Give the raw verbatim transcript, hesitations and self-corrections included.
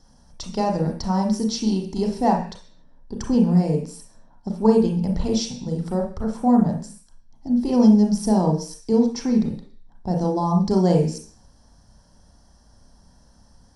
together at times achieved the effect, between raids, of waiting impatiently for a performance and feeling themselves ill-treated by the long delays.